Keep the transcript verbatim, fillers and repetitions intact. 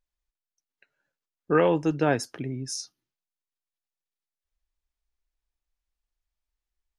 Roll the dice, please.